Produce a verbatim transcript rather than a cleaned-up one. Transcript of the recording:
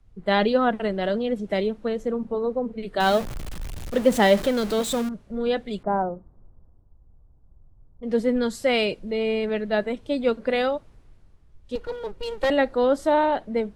universitarios o arrendar a universitarios puede ser un poco complicado porque sabes que no todos son muy aplicados. Entonces, no sé, de verdad es que yo creo que como pinta la cosa, de